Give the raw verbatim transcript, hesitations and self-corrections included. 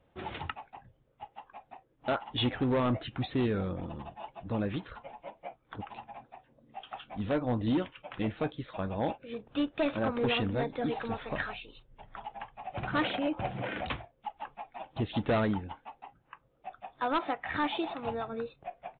Ah, j'ai cru voir un petit poussé euh, dans la vitre. Donc, il va grandir, et une fois qu'il sera grand, je déteste à la prochaine vague, il commence à cracher. Cracher. Qu'est-ce qui t'arrive? Avant, ça crachait sur mon ordi.